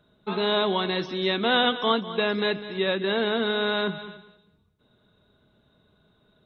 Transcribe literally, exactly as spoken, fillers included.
ونسي ما قدمت يداه